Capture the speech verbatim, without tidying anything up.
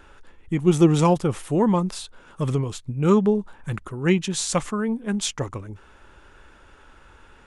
It was the result of four months of the most noble and courageous suffering and struggling.